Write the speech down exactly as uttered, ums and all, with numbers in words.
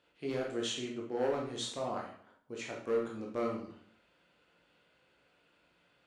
He had received a ball in his thigh, which had broken the bone.